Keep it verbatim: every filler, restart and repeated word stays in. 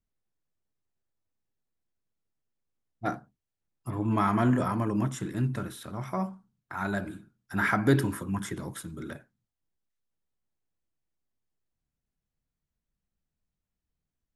لا، هم عملوا عملوا ماتش الانتر الصراحة عالمي. انا حبيتهم في الماتش ده اقسم بالله.